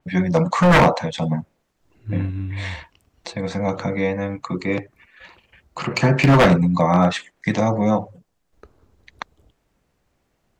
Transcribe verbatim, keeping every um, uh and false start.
위험이 너무 큰 것 같아요, 저는. 네. 음. 제가 생각하기에는 그게 그렇게 할 필요가 있는가 싶기도 하고요.